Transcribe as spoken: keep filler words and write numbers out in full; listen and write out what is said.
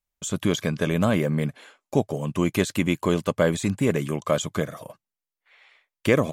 jossa työskentelin aiemmin, kokoontui keskiviikkoiltapäivisin tiedejulkaisukerho. Kerho